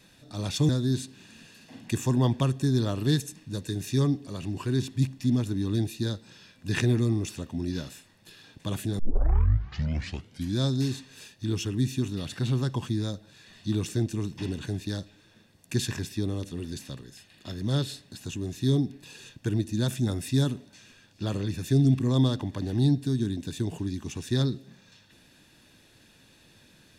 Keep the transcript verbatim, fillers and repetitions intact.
a las sociedades que forman parte de la red de atención a las mujeres víctimas de violencia de género en nuestra comunidad, para financiar sus actividades y los servicios de las casas de acogida y los centros de emergencia que se gestionan a través de esta red. Además, esta subvención permitirá financiar la realización de un programa de acompañamiento y orientación jurídico-social